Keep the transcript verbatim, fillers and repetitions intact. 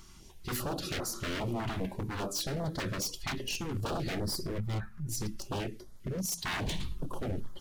Die Vortragsreihe wurde in Kooperation mit der Westfälischen Wilhelms-Universität Münster gegründet.